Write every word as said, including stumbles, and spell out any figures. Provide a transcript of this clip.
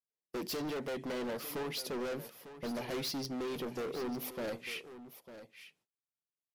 The gingerbread men are forced to live in the houses made of their own flesh.